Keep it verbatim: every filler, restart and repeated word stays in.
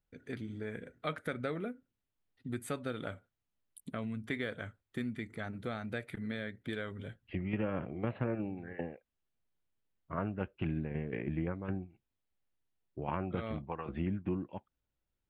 ال- اكتر دولة بتصدر القهوة او منتجة القهوة، تنتج عندها عندها كمية كبيرة ولا. كبيرة مثلا، آه، عندك ال- اليمن، وعندك اه. البرازيل، دول